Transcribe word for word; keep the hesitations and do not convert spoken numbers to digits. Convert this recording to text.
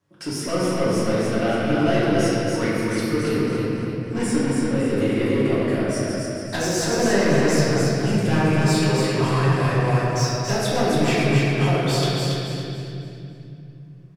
To slow slow slow slow down, you may listen briefly quickly. Listen to the video podcast. As a survey listener, you value the story behind their words. That's why we should post.